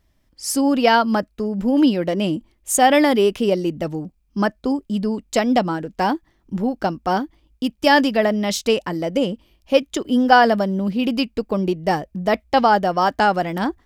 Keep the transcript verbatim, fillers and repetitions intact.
ಸೂರ್ಯ ಮತ್ತು ಭೂಮಿಯೊಡನೆ ಸರಳ ರೇಖೆಯಲ್ಲಿದ್ದವು ಮತ್ತು ಇದು ಚಂಡಮಾರುತ, ಭೂಕಂಪ ಇತ್ಯಾದಿಗಳನ್ನಷ್ಟೇ ಅಲ್ಲದೆ ಹೆಚ್ಚು ಇಂಗಾಲವನ್ನು ಹಿಡಿದಿಟ್ಟುಕೊಂಡಿದ್ದ ದಟ್ಟವಾದ ವಾತಾವರಣ